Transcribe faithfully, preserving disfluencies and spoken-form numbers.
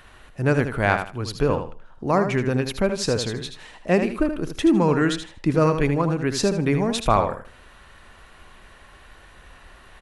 Another craft was built, larger than its predecessors, and equipped with two motors developing one hundred seventy horsepower.